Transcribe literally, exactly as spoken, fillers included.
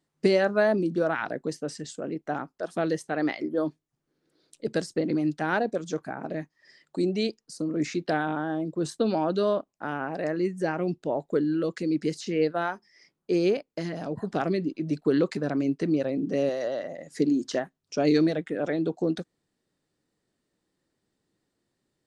per migliorare questa sessualità, per farle stare meglio e per sperimentare, per giocare. Quindi sono riuscita in questo modo a realizzare un po' quello che mi piaceva e, ehm, a occuparmi di di quello che veramente mi rende felice. Cioè io mi rec rendo conto